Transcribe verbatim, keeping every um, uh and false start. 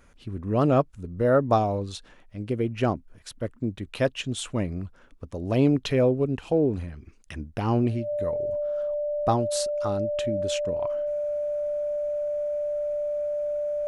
He would run up the bare boughs and give a jump, expecting to catch and swing, but the lame tail wouldn't hold him, and down he'd go, bounce onto the straw.